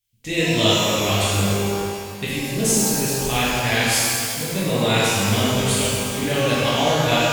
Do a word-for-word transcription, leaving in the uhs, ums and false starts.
Did love the Ross If you've listened to this podcast within the last month or so, you know that Amar Dutt